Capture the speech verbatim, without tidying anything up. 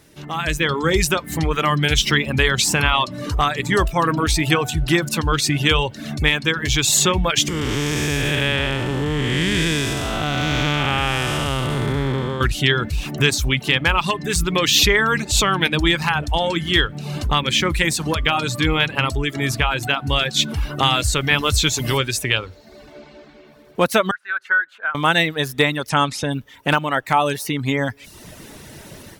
Uh, as they are raised up from within our ministry and they are sent out. Uh, if you're a part of Mercy Hill, if you give to Mercy Hill, man, there is just so much to here this weekend. Man, I hope this is the most shared sermon that we have had all year. Um, a showcase of what God is doing, and I believe in these guys that much. Uh, so, man, let's just enjoy this together. What's up, Mercy Hill Church? Uh, my name is Daniel Thompson, and I'm on our college team here.